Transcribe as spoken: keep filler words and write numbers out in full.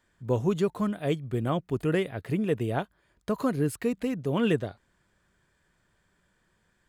ᱵᱟᱹᱦᱩ ᱡᱚᱠᱷᱚᱱ ᱟᱭᱤᱡ ᱵᱮᱱᱟᱣ ᱯᱩᱛᱲᱟᱹᱭ ᱟᱹᱠᱷᱨᱤᱧ ᱞᱮᱫᱮᱭᱟ ᱛᱚᱠᱷᱚᱱ ᱨᱟᱹᱥᱠᱟᱹ ᱛᱮᱭ ᱫᱚᱱ ᱞᱮᱫᱟ ᱾